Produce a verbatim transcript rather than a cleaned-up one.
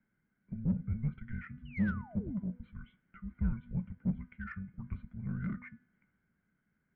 Among investigations involving public officers, two-thirds led to prosecution or disciplinary action.